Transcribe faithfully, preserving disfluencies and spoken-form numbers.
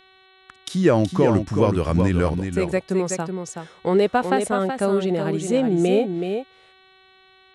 Qui a encore a le pouvoir encore de ramener l'ordre? C'est exactement, exactement ça. ça. On n'est pas On face à un chaos généralisé, généralisé mais... mais...